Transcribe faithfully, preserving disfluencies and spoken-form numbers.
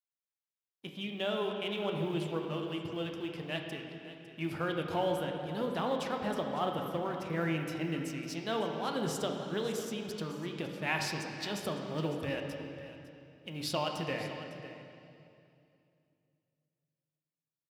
If you know anyone who is remotely politically connected, you've heard the calls that, you know, Donald Trump has a lot of authoritarian tendencies. You know, a lot of this stuff really seems to reek of fascism just a little bit. And you saw it today.